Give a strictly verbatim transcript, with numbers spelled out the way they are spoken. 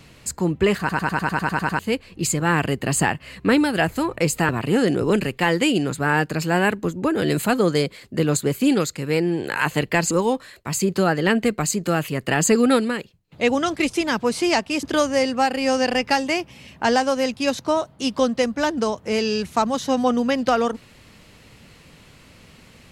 compleja y se va a retrasar. May Madrazo está a barrio de nuevo en Recalde y nos va a trasladar, pues bueno, el enfado de, de los vecinos que ven acercarse luego pasito adelante, pasito hacia atrás. Egunon, May. Egunon, Cristina, pues sí, aquí dentro del barrio de Recalde, al lado del kiosco y contemplando el famoso monumento al hormigón